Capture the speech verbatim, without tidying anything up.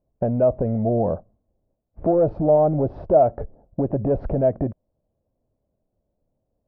and nothing more. Forest Lawn was stuck with a disconnected